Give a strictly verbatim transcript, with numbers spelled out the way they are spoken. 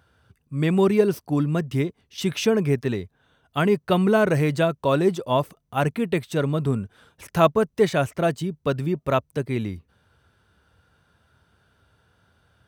Memorial स्कूलमध्ये शिक्षण घेतले आणि कमला रहेजा कॉलेज ऑफ आर्किटेक्चरमधून स्थापत्यशास्त्राची पदवी प्राप्त केली.